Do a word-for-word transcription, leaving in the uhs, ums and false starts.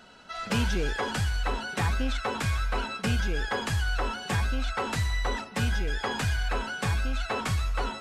DJ Rakesh DJ Rakesh DJ Rakesh